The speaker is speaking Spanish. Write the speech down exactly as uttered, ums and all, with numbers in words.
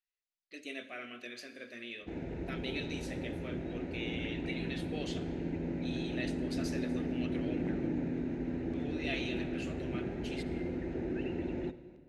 que él tiene para mantenerse entretenido. También él dice que fue porque él tenía una esposa y la esposa se le fue con otro hombre. Luego de ahí él empezó a tomar muchísimo.